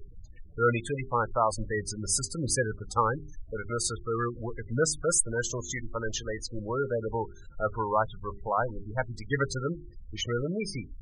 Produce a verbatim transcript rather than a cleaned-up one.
There are only twenty-five thousand beds in the system. We said at the time that if NSFAS, the National Student Financial Aid Scheme, were available uh, for a right of reply, we'd be happy to give it to them. Ishmael and Nisi.